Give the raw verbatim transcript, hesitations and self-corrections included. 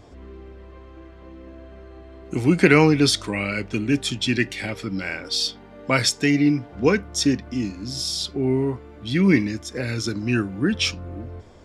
If we could only describe the liturgy of the Catholic Mass by stating what it is or viewing it as a mere ritual,